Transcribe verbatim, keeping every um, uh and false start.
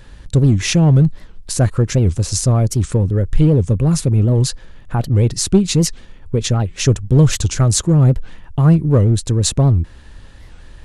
W. Sharman, Secretary of the Society for the Repeal of the Blasphemy Laws, had made speeches which I should blush to transcribe. I rose to respond.